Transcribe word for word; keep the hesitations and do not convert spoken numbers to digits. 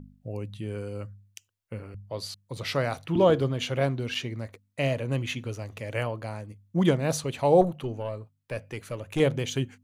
hogy az, az a saját tulajdon, és a rendőrségnek erre nem is igazán kell reagálni. Ugyanez, hogyha autóval tették fel a kérdést, hogy